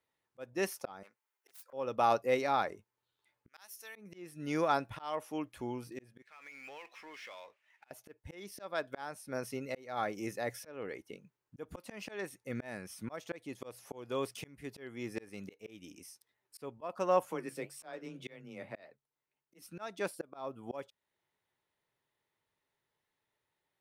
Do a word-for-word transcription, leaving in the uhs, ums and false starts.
But this time, it's all about A I. Mastering these new and powerful tools is becoming more crucial as the pace of advancements in A I is accelerating. The potential is immense, much like it was for those computer visas in the eighties. So buckle up for this exciting journey ahead. It's not just about watching